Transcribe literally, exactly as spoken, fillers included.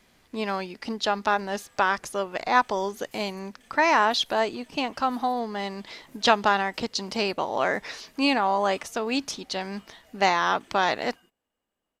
you know, you can jump on this box of apples and crash, but you can't come home and jump on our kitchen table, or, you know, like, so we teach them that, but it